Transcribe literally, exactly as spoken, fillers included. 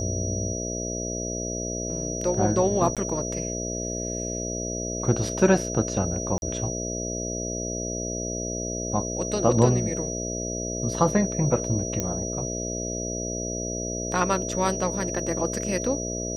음, 너무 날, 너무 아플 것 같아. 그래도 스트레스 받지 않을까 엄청? 막 어떤 나, 어떤 의미로? 사생팬 같은 느낌 아닐까? 나만 좋아한다고 하니까 내가 어떻게 해도